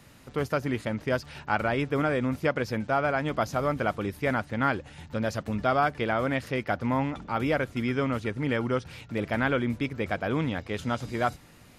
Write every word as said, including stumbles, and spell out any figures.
Todas estas diligencias a raíz de una denuncia presentada el año pasado ante la Policía Nacional, donde se apuntaba que la O N G Catmón había recibido unos diez mil euros del Canal Olímpic de Cataluña, que es una sociedad